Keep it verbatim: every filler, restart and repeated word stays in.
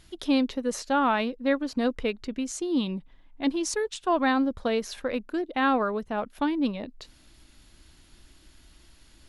He came to the sty, there was no pig to be seen, and he searched all round the place for a good hour without finding it.